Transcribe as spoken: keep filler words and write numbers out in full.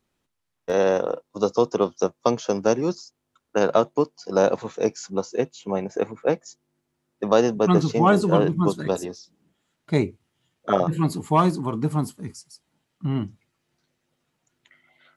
uh, of the total of the function values اللي هي output اللي هي f of x plus h minus f of x divided by the change in output values. Okay. Uh, difference of y's over difference of x's. Mm.